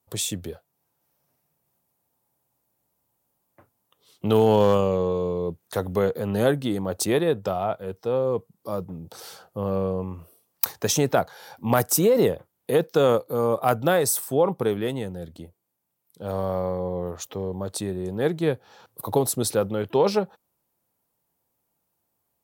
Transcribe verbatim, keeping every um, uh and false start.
по себе. Но как бы энергия и материя, да, это... Э, точнее так, материя – это э, одна из форм проявления энергии. Э, что материя и энергия в каком-то смысле одно и то же.